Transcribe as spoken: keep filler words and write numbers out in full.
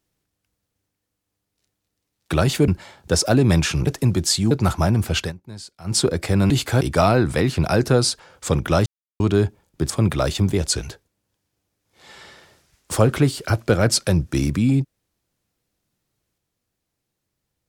Gleich würden, dass alle Menschen mit in Beziehung nach meinem Verständnis anzuerkennen, egal welchen Alters, von gleicher Würde, mit von gleichem Wert sind. Folglich hat bereits ein Baby